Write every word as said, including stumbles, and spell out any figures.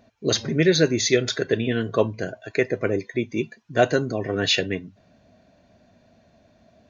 Les primeres edicions que tenien en compte aquest aparell crític daten del Renaixement.